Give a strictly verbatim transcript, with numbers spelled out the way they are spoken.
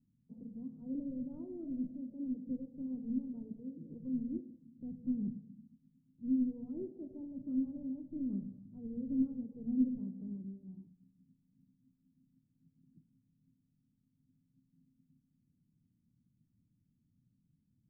வச்சுருக்கோம். அதில் ஏதாவது ஒரு விஷயத்தை நம்ம திறக்கணும் அப்படின்னு நம்ம அதை போய் ஓப்பன் பண்ணி ப்ரெஸ் பண்ணணும். நீங்கள் வாய்ஸ் ரெக்கார்டில் சொன்னாலே என்ன செய்யணும், அது வேகமாக அதை திறந்து காட்டும் அப்படிங்கிறாங்க.